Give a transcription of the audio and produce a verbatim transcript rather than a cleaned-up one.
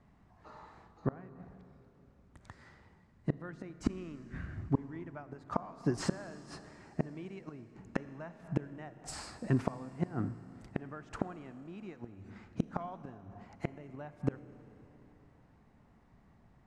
Right? In verse eighteen, we read about this cost. It says, and immediately they left their nets and followed him. And in verse twenty, immediately he called them, and they left their